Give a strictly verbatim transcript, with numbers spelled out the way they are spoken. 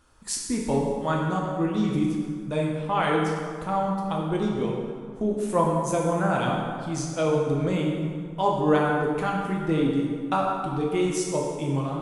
These people were not relieved. They hired Count Alberigo, who from Zagonara, his own domain, overran the country daily up to the gates of Imola.